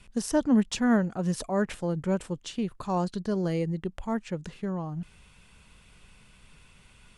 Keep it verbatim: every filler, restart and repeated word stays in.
The sudden return of this artful and dreadful chief caused a delay in the departure of the Huron.